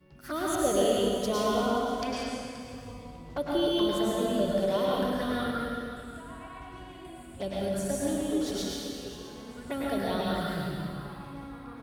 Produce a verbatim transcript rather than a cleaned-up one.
खास करें जावा की आज़ादी बरकरार रखना लगभग सभी कोशिश ना करना है।